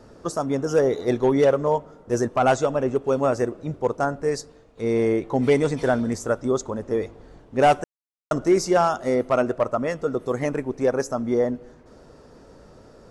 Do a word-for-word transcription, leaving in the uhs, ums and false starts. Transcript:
También desde el gobierno, desde el Palacio Amarillo, podemos hacer importantes eh, convenios interadministrativos con E T B. Grata noticia eh, para el departamento, el doctor Henry Gutiérrez también